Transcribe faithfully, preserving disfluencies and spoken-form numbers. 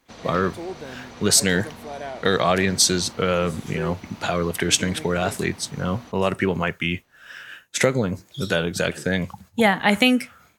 our listener or audience is, uh, you know, powerlifters, strength sport athletes. You know, a lot of people might be struggling with that exact thing. Yeah, I think